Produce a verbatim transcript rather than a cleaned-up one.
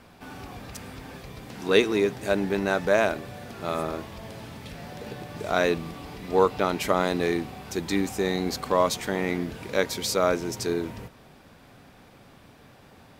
Lately, it hadn't been that bad. Uh, I worked on trying to, to do things, cross-training exercises to